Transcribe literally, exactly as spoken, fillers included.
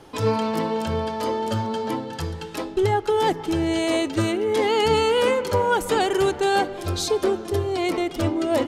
Pleacă-te de mă sărută și du-te de te mă